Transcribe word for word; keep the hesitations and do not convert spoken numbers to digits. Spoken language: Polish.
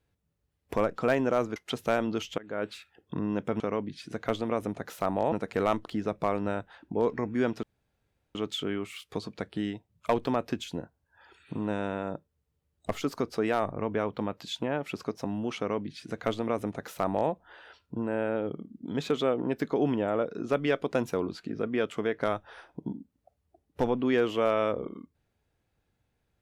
Kolejny raz przestałem dostrzegać pewne robić za każdym razem tak samo, takie lampki zapalne, bo robiłem te rzeczy już w sposób taki automatyczny. A wszystko, co ja robię automatycznie, wszystko, co muszę robić za każdym razem tak samo, myślę, że nie tylko u mnie, ale zabija potencjał ludzki, zabija człowieka, powoduje, że